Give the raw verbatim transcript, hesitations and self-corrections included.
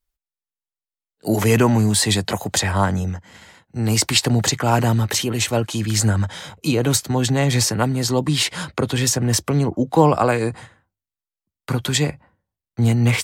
Uvědomuju si, že trochu přeháním. Nejspíš tomu přikládám příliš velký význam. Je dost možné, že se na mě zlobíš, protože jsem nesplnil úkol, ale protože mě nechceš